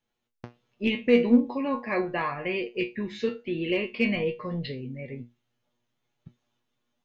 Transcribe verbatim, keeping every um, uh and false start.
Il peduncolo caudale è più sottile che nei congeneri.